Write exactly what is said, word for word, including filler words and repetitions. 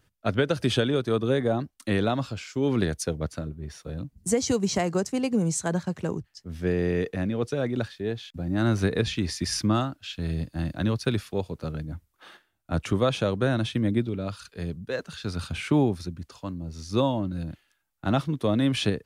את בטח תשאלי אותי עוד רגע, למה חשוב לייצר בצל בישראל? זה שוב ישי גוטוויליג ממשרד החקלאות. ואני רוצה להגיד לך שיש בעניין הזה איזושהי סיסמה שאני רוצה לפרוח אותה רגע. התשובה שהרבה אנשים יגידו לך, בטח שזה חשוב, זה ביטחון מזון. אנחנו טוענים